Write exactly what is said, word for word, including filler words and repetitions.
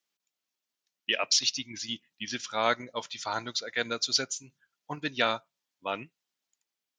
Beabsichtigen Sie, diese Fragen auf die Verhandlungsagenda zu setzen, und wenn ja, wann?